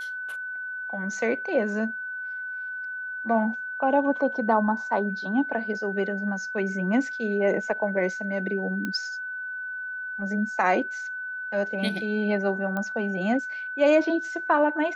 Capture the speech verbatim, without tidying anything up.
Com certeza. Bom, agora eu vou ter que dar uma saidinha para resolver umas coisinhas, que essa conversa me abriu uns, uns insights. Eu tenho que resolver umas coisinhas. E aí a gente se fala mais